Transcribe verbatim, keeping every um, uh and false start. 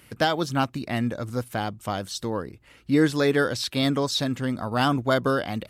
But that was not the end of the Fab Five story. Years later, a scandal centering around Weber and